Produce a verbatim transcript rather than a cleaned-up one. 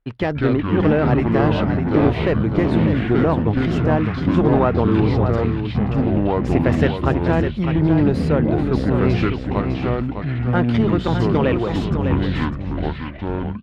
Quatre de mes hurleurs à l'étage et le faible gazouillis de l'orbe en cristal qui tournoie dans le haut jointé. Ses facettes fractales illuminent le sol de flocons légers. Un cri retentit dans l'aile ouest.